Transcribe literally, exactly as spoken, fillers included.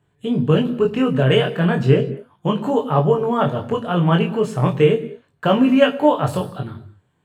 ᱤᱧ ᱵᱟᱹᱧ ᱯᱟᱹᱛᱭᱟᱹᱣ ᱫᱟᱲᱮᱭᱟᱜ ᱠᱟᱱᱟ ᱡᱮ ᱩᱱᱠᱩ ᱟᱵᱚ ᱱᱚᱶᱟ ᱨᱟᱹᱯᱩᱫ ᱟᱞᱢᱟᱨᱤ ᱠᱚ ᱥᱟᱶᱛᱮ ᱠᱟᱹᱢᱤ ᱨᱮᱭᱟᱜ ᱠᱚ ᱟᱥᱚᱜ ᱠᱟᱱᱟ ᱾